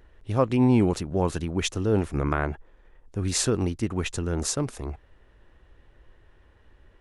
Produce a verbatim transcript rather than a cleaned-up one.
He hardly knew what it was that he wished to learn from the man, though he certainly did wish to learn something.